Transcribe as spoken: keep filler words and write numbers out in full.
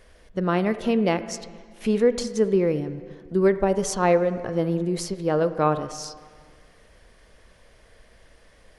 The miner came next, fevered to delirium, lured by the siren of an elusive yellow goddess.